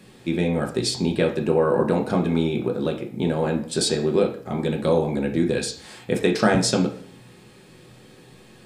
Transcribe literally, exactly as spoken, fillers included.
leaving, or if they sneak out the door or don't come to me, like, you know, and just say, look, I'm going to go, I'm going to do this. If they try and some